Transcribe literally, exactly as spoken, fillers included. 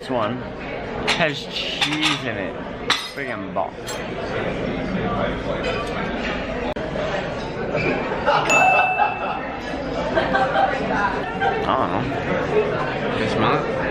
This one has cheese in it. Friggin' bop. I don't know. You smell it?